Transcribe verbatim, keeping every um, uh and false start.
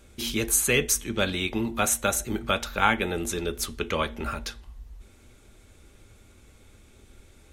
jetzt selbst überlegen, was das im übertragenen Sinne zu bedeuten hat.